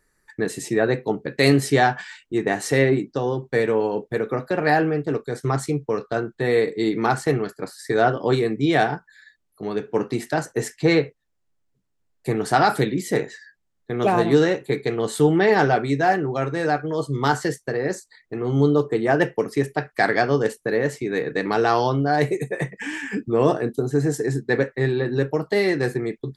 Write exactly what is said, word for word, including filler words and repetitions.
necesidad de competencia y de hacer y todo, pero, pero creo que realmente lo que es más importante y más en nuestra sociedad hoy en día, como deportistas, es que, que nos haga felices, que nos claro. ayude, que, que nos sume a la vida en lugar de darnos más estrés en un mundo que ya de por sí está cargado de estrés y de, de mala onda, y de, ¿no? Entonces es, es, el, el deporte desde mi punto